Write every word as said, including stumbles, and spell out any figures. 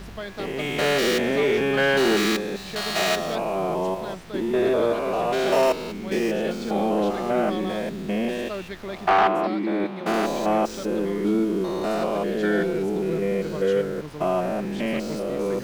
Pamiętam, to moje przyjaciele stały dwie kolejki do końca i nie udało się, były już